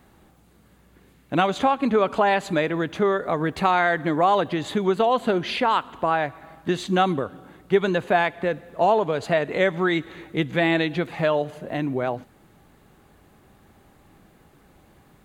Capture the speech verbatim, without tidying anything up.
And I was talking to a classmate, a, retur- a retired neurologist, who was also shocked by this number, given the fact that all of us had every advantage of health and wealth.